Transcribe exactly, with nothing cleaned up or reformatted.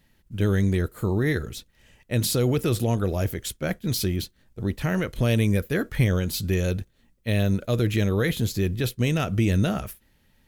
during their careers. And so with those longer life expectancies, the retirement planning that their parents did and other generations did just may not be enough.